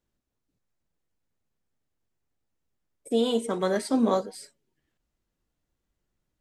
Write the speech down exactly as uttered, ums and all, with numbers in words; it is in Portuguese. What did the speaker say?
Sim, são bandas famosas.